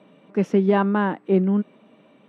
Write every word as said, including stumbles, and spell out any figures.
que se llama En un